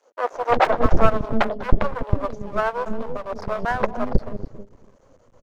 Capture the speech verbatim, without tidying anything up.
Ha sido profesor invitado en universidades en Venezuela, Estados Unidos.